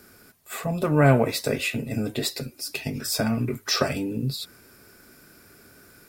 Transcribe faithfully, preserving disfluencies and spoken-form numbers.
From the railway station in the distance came the sound of trains.